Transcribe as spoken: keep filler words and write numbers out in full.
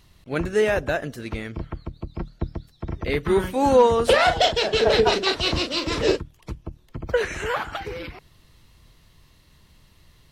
When did they add that into the game? April Fools!